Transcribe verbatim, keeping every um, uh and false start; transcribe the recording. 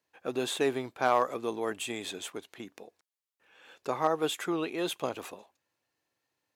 of the saving power of the Lord Jesus with people. The harvest truly is plentiful,